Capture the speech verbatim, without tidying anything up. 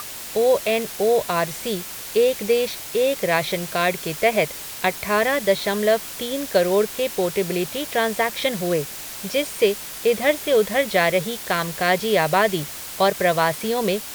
O N O R C एक देश एक राशन कार्ड के तहत अठारह दशमलव तीन करोड़ के पोर्टेबिलिटी ट्रांज़ैक्शन हुए, जिससे इधर से उधर जा रही कामकाजी आबादी और प्रवासियों में